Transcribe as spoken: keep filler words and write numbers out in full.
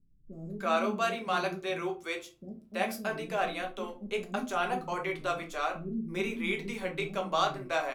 ਕਾਰੋਬਾਰੀ ਮਾਲਕ ਦੇ ਰੂਪ ਵਿੱਚ, ਟੈਕਸ ਅਧਿਕਾਰੀਆਂ ਤੋਂ ਇੱਕ ਅਚਾਨਕ ਆਡਿਟ ਦਾ ਵਿਚਾਰ ਮੇਰੀ ਰੀੜ੍ਹ ਦੀ ਹੱਡੀ ਕੰਬਾ ਦਿੰਦਾ ਹੈ।